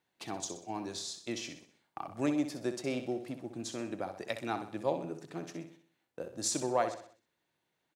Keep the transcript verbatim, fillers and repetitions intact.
Council on this issue, uh, bringing to the table people concerned about the economic development of the country, the, the civil rights